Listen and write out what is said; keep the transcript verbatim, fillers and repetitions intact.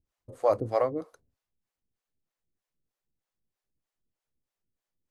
في وقت فراغك؟